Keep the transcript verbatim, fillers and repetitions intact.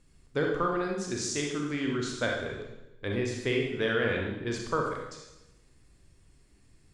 Their permanence is sacredly respected, and his faith therein is perfect.